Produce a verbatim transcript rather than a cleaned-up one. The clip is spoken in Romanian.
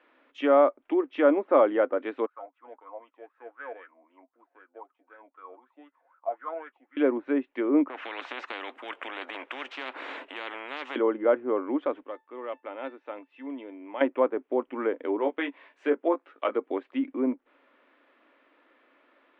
Turcia, Turcia nu s-a aliat acestor sancțiuni economice severe impuse de Occident Rusiei. Avioanele civile rusești încă folosesc aeroporturile din Turcia, iar navele oligarhilor ruși, asupra cărora planează sancțiuni în mai toate porturile Europei, se pot adăposti în